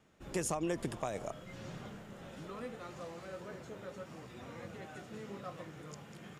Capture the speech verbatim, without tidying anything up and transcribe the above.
के सामने टिक पाएगा।